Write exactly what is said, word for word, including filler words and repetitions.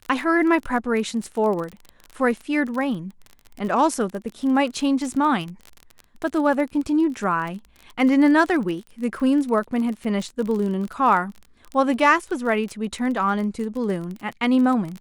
I hurried my preparations forward, for I feared rain, and also that the king might change his mind. But the weather continued dry, and in another week the queen's workmen had finished the balloon and car, while the gas was ready to be turned on into the balloon at any moment.